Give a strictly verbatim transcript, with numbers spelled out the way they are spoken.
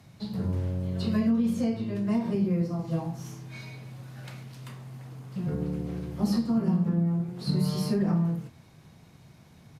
Tu me nourrissais d'une merveilleuse ambiance. En ce temps-là, ceci, cela,